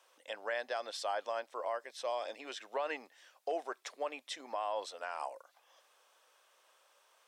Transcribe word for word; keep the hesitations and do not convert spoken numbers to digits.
and ran down the sideline for Arkansas, and he was running over twenty-two miles an hour.